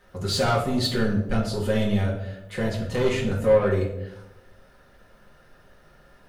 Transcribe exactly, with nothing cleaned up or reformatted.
of the Southeastern Pennsylvania Transportation Authority